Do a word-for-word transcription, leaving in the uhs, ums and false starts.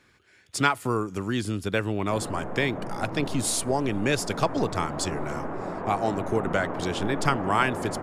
It's not for the reasons that everyone else might think. I think he's swung and missed a couple of times here now uh, on the quarterback position. Anytime Ryan Fitzpatrick